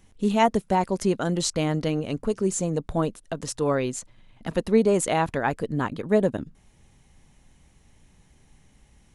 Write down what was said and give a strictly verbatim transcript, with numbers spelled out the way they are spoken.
He had the faculty of understanding and quickly seeing the point of the stories, and for three days after, I could not get rid of him.